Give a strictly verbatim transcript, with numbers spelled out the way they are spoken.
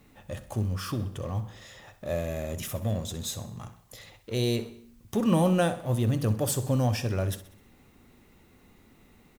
eh, conosciuto, no? Eh, di famoso, insomma. E pur non, ovviamente non posso conoscere la risposta